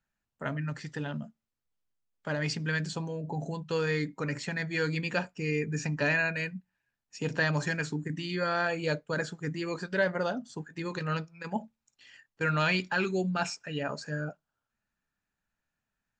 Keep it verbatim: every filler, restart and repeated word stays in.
Para mí no existe el alma. Para mí simplemente somos un conjunto de conexiones bioquímicas que desencadenan en ciertas emociones subjetivas y actuar es subjetivo, etcétera. Es verdad, subjetivo que no lo entendemos, pero no hay algo más allá. O sea,